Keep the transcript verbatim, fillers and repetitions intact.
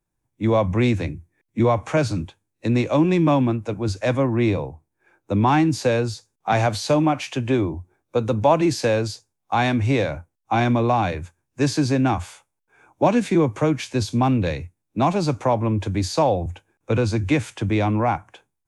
You are breathing. You are present in the only moment that was ever real. The mind says, I have so much to do, but the body says, I am here, I am alive, this is enough. What if you approach this Monday, not as a problem to be solved, but as a gift to be unwrapped?